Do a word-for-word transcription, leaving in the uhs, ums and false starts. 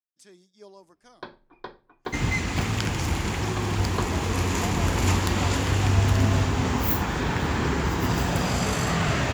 until you'll overcome.